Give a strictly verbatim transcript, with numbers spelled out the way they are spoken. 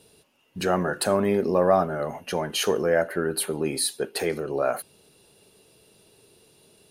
Drummer Tony Laureano joined shortly after its release, but Taylor left.